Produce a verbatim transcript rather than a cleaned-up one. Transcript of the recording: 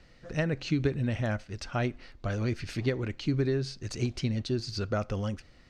and a cubit and a half its height. By the way, if you forget what a cubit is, it's eighteen inches. It's about the length